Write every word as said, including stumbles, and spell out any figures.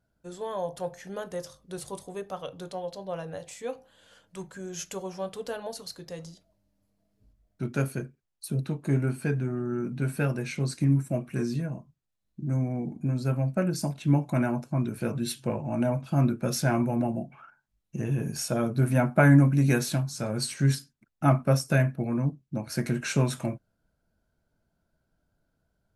besoin en tant qu'humain d'être, de se retrouver par, de temps en temps dans la nature. Donc euh, je te rejoins totalement sur ce que tu as dit. Tout à fait. Surtout que le fait de, de faire des choses qui nous font plaisir, nous nous n'avons pas le sentiment qu'on est en train de faire du sport, on est en train de passer un bon moment. Et ça ne devient pas une obligation, ça reste juste un passe-temps pour nous. Donc c'est quelque chose qu'on